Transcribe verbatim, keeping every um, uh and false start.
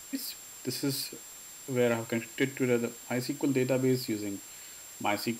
This is where I have connected to the MySQL database using MySQL